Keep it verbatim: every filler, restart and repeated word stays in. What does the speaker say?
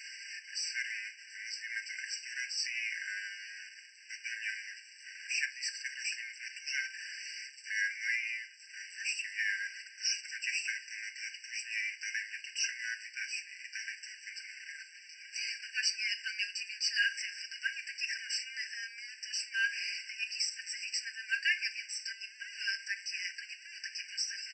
z serii nazwijmy to eksploracji badania siedlisk tych roślin w naturze. No i właściwie już dwadzieścia ponad lat później dalej mnie to trzyma, widać i dalej tym kontynuuję. No właśnie, pan miał dziewięć lat. Hodowanie takich roślin no też ma jakieś specyficzne wymagania, więc to nie było takie, to nie było takie proste.